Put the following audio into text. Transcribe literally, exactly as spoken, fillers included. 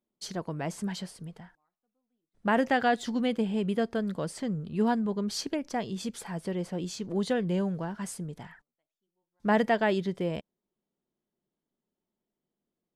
것이라고 말씀하셨습니다. 마르다가 죽음에 대해 믿었던 것은 요한복음 십일 장 이십사 절에서 이십오 절 내용과 같습니다. 마르다가 이르되